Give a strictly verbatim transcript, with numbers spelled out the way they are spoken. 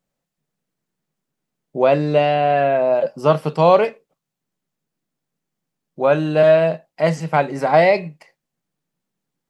ولا ظرف طارئ، ولا آسف على الإزعاج،